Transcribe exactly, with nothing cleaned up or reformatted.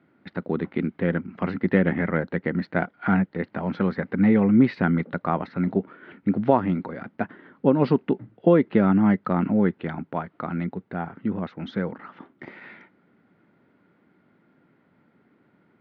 että kuitenkin teidän, varsinkin teidän herrojen tekemistä äänitteistä on sellaisia, että ne ei ole missään mittakaavassa niin kuin, niin kuin vahinkoja, että on osuttu oikeaan aikaan oikeaan paikkaan, niin kuin tämä Juha sun seuraava.